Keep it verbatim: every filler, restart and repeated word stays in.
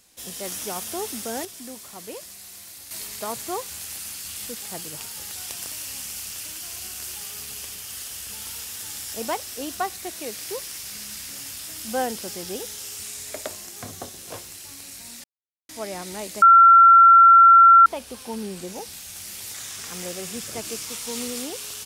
এটা যত burn look হবে তত সুস্বাদু হবে। এবার এই পাশটাকে একটু বার্ন হতে দিই, পরে আমরা এটা একটু কমিয়ে দেব। আমরা এবার হিটটাকে একটু কমিয়ে নিই।